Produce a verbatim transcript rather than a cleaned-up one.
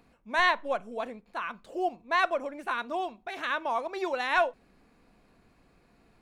แม่ปวดหัวถึงสามทุ่มแม่ปวดหัวถึงสามทุ่มไปหาหมอก็ไม่อยู่แล้ว